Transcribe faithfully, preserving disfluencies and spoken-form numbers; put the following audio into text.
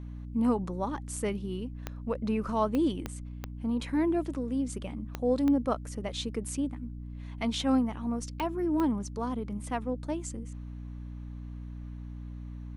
"No blots," said he. "What do you call these?" And he turned over the leaves again, holding the book so that she could see them, and showing that almost every one was blotted in several places.